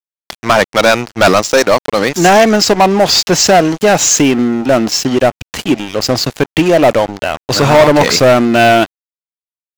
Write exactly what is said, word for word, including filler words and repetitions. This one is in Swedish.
marknaden mellan sig då på något vis? Nej, men så man måste sälja sin lönnsirap till och sen så fördelar de den. Och så ah, har de okay. också en,